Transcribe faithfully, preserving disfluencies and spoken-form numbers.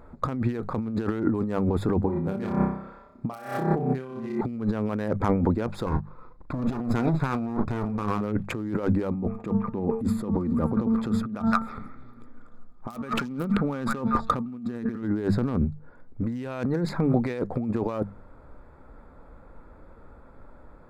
간비약한 문제를 논의한 것으로 보인다며 마이크 폼페오 국무장관의 방북에 앞서 두 정상의 향후 대응 방안을 조율하기 위한 목적도 있어 보인다고 덧붙였습니다. 아베 총리는 통화에서 북한 문제 해결을 위해서는 미한일 삼국의 공조가